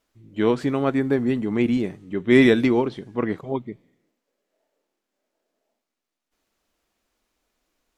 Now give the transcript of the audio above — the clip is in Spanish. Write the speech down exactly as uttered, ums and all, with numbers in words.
Yo, si no me atienden bien, yo me iría. Yo pediría el divorcio, porque es como que,